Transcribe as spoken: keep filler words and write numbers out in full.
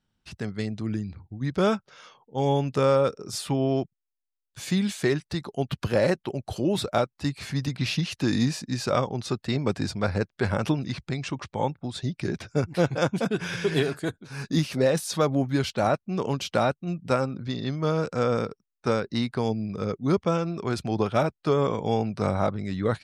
dem Wendolin Huber. Und äh, so vielfältig und breit und großartig wie die Geschichte ist, ist auch unser Thema, das wir heute behandeln. Ich bin schon gespannt, wo es hingeht. Ich weiß zwar, wo wir starten und starten dann wie immer äh, der Egon äh, Urban als Moderator und äh, Habinger Joachim